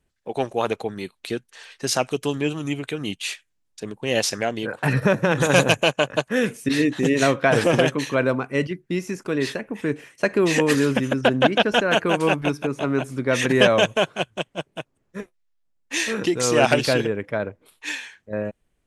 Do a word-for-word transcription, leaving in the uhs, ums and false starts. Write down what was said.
Ou concorda comigo? Porque você sabe que eu tô no mesmo nível que o Nietzsche. Você me conhece, é meu amigo. Sim, sim, não, cara, eu super concordo. É, uma- é difícil escolher. Será que eu, pre- será que eu vou ler os livros do Nietzsche ou será que eu vou ouvir os pensamentos do Gabriel? O que que Não, você é acha? brincadeira, cara.